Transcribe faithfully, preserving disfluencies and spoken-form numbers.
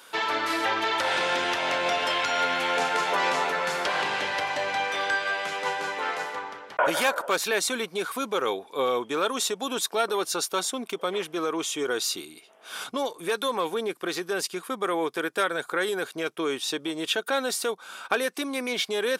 Як пасля сёлетніх выбараў у Беларусі будуць складвацца стасункі паміж Беларусю і Расіяй? Ну, вядома, вынік прэзідэнцкіх выбараў у аўтарытарных краінах не тоіць сябе нечаканасцяў, але тым не менш нярэдка